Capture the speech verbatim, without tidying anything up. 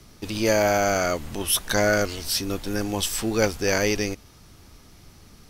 Sería buscar si no tenemos fugas de aire